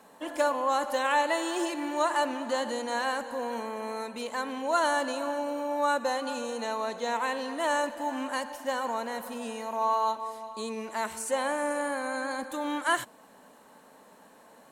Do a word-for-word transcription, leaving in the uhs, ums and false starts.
الكرة عليهم وأمددناكم بأموال وبنين وجعلناكم أكثر نفيرا إن أحسنتم أحسنتم